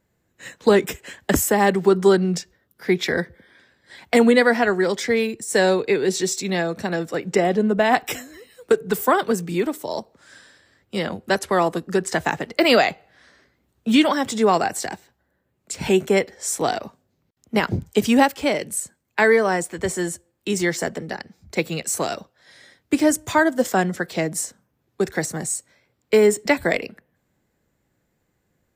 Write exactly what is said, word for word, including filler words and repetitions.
like a sad woodland creature. And we never had a real tree, so it was just, you know, kind of like dead in the back. But the front was beautiful. You know, that's where all the good stuff happened. Anyway, you don't have to do all that stuff. Take it slow. Now, if you have kids, I realize that this is easier said than done, taking it slow. Because part of the fun for kids with Christmas is decorating.